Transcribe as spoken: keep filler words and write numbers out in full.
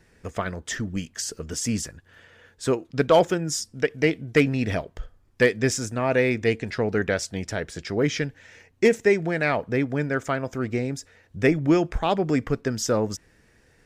the final two weeks of the season. So the Dolphins, they they, they need help. They, this is not a they control their destiny type situation. If they win out, they win their final three games, they will probably put themselves